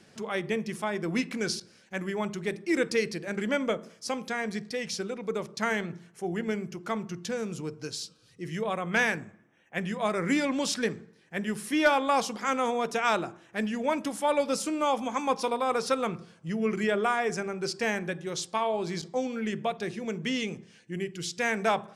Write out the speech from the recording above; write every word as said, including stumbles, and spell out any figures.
to identify the weakness, and we want to get irritated. And remember, sometimes it takes a little bit of time for women to come to terms with this. If you are a man and you are a real Muslim and you fear Allah subhanahu wa ta'ala and you want to follow the sunnah of Muhammad sallallahu alaihi wasallam, you will realize and understand that your spouse is only but a human being. You need to stand up